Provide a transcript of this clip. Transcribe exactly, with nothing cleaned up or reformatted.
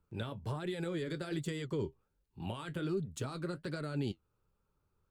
నా భార్యను ఎగతాళి చెయ్యకు. మాటలు జాగ్రత్తగా రానీయ్.